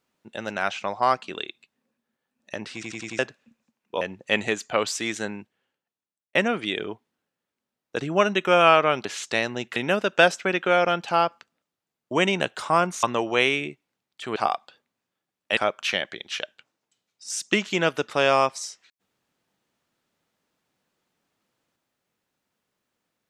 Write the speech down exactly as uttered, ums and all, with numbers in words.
in the National Hockey League. And he, he said well, in, in his postseason interview that he wanted to go out on the Stanley Cup. You know the best way to go out on top? Winning a console on the way to a top a cup championship. Speaking of the playoffs,